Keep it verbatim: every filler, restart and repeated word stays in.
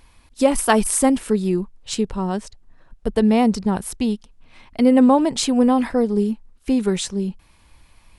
"Yes, I sent for you." She paused, but the man did not speak, and in a moment she went on hurriedly, feverishly.